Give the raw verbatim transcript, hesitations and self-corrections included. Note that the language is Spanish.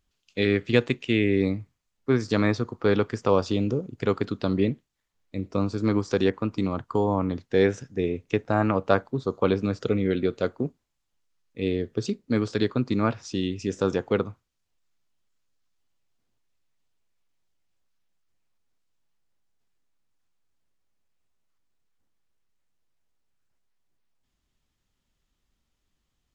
Eh, fíjate que pues ya me desocupé de lo que estaba haciendo y creo que tú también. Entonces me gustaría continuar con el test de qué tan otakus o cuál es nuestro nivel de otaku. Eh, pues sí, me gustaría continuar si, si estás de acuerdo.